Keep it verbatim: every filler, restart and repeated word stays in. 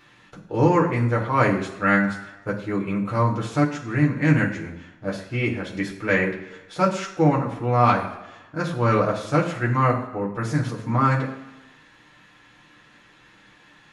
or in the highest ranks that you encounter such grim energy as he has displayed, such scorn of life, as well as such remarkable presence of mind